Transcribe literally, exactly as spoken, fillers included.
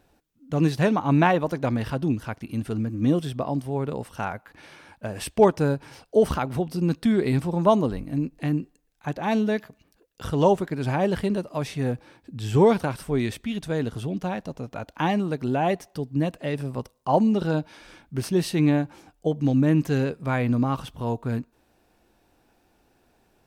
dan is het helemaal aan mij wat ik daarmee ga doen. Ga ik die invullen met mailtjes beantwoorden of ga ik uh, sporten of ga ik bijvoorbeeld de natuur in voor een wandeling. En, en uiteindelijk geloof ik er dus heilig in dat als je zorg draagt voor je spirituele gezondheid, dat het uiteindelijk leidt tot net even wat andere beslissingen op momenten waar je normaal gesproken